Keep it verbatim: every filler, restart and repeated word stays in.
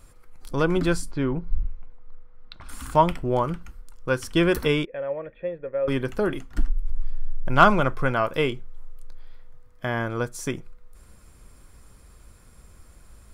let me just do func one. Let's give it a, and I want to change the value to thirty. And now I'm going to print out a. And let's see.